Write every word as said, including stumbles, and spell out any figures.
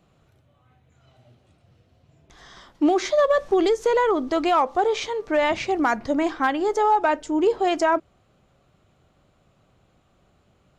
Murshidabad police জেলার উদ্যোগে operation প্রয়াসের মাধ্যমে হারিয়ে যাওয়া বা চুরি হয়ে যাওয়া